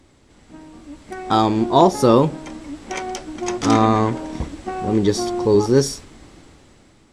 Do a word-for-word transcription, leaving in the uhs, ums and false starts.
Um, also, uh, let me just close this.